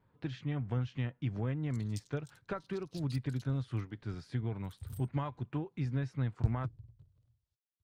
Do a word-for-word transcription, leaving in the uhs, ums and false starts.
вътрешния, външния и военния министър, както и ръководителите на службите за сигурност. От малкото изнесена информация